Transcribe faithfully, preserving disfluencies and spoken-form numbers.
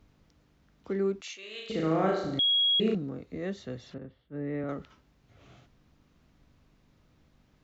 включить разные фильмы ссср